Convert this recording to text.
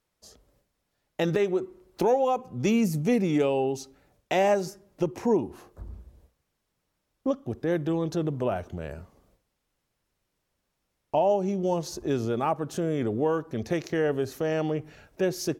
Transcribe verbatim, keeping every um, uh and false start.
And they would throw up these videos as the proof. Look what they're doing to the black man. All he wants is an opportunity to work and take care of his family. They're